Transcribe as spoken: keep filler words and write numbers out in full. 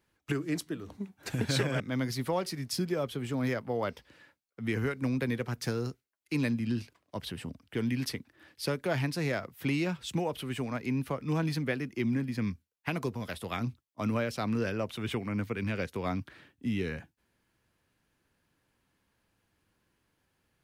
blev indspillet. Så, men man kan sige, i forhold til de tidligere observationer her, hvor at vi har hørt nogen, der netop har taget en eller anden lille observation, gjort en lille ting, så gør han så her flere små observationer indenfor. Nu har han ligesom valgt et emne, ligesom han har gået på en restaurant, og nu har jeg samlet alle observationerne for den her restaurant i... Øh,